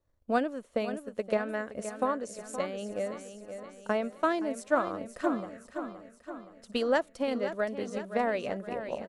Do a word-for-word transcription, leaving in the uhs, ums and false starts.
One of the things of the that the Gamma is fondest of saying is, I am fine and strong, come now, come now, come now. To be left-handed renders you very enviable.